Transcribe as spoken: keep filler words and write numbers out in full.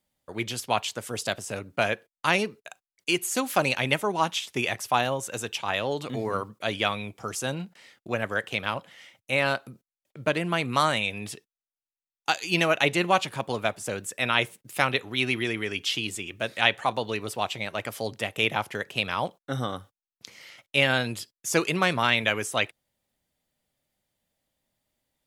We just watched the first episode, but I... It's so funny. I never watched The X-Files as a child mm-hmm. or a young person whenever it came out. And but in my mind, uh, you know what? I did watch a couple of episodes and I found it really, really, really cheesy. But I probably was watching it like a full decade after it came out. Uh-huh. And so in my mind, I was like,